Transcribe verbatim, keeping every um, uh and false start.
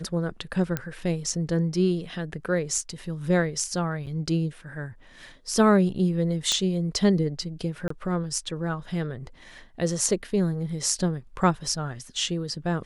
went up to cover her face, and Dundee had the grace to feel very sorry indeed for her. Sorry even if she intended to give her promise to Ralph Hammond, as a sick feeling in his stomach prophesied that she was about